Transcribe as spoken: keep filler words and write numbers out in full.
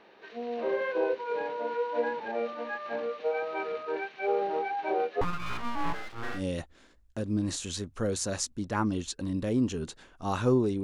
Yeah, administrative process be damaged and endangered. Our holy